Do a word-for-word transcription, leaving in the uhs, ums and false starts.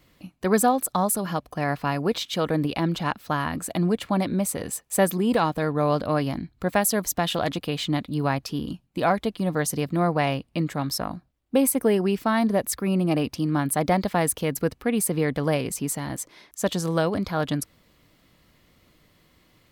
The results also help clarify which children the MCHAT flags and which one it misses, says lead author Roald Oyen, professor of special education at U I T, the Arctic University of Norway, in Tromsø. Basically, we find that screening at eighteen months identifies kids with pretty severe delays, he says, such as a low intelligence